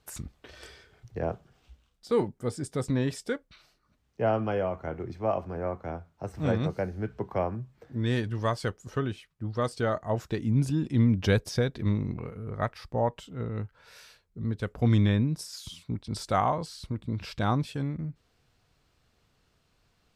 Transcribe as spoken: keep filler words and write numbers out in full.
Ja. So, was ist das nächste? Ja, Mallorca. Du, ich war auf Mallorca. Hast du vielleicht mhm. noch gar nicht mitbekommen? Nee, du warst ja völlig, du warst ja auf der Insel im Jet-Set, im Radsport äh, mit der Prominenz, mit den Stars, mit den Sternchen.